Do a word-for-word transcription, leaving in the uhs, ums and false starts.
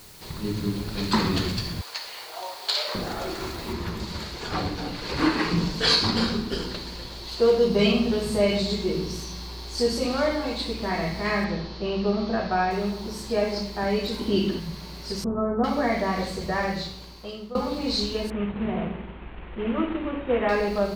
Todo bem procede de Deus. Se o Senhor não edificar a casa, em vão trabalham os que a edificam. Se o Senhor não guardar a cidade, em vão vigia a sentinela. Inútil será levantar